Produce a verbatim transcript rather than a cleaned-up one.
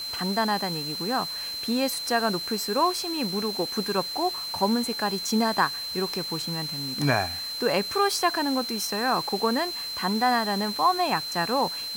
단단하다는 얘기고요. B의 숫자가 높을수록 심이 무르고 부드럽고 검은 색깔이 진하다. 이렇게 보시면 됩니다. 네. 또 F로 시작하는 것도 있어요. 그거는 단단하다는 펌의 약자로